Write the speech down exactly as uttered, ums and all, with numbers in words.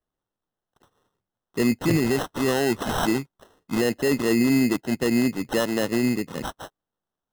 Comme tous les aspirants officiers, il intègre l'une des compagnies de garde marine de Brest.